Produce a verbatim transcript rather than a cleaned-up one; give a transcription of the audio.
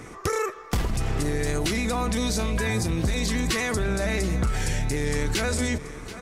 Yeah, we gon' do some things, some things you can't relate. Yeah, cause we